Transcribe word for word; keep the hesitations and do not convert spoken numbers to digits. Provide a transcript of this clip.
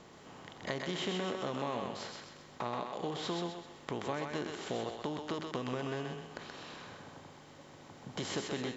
Additional amounts are also provided for total permanent disability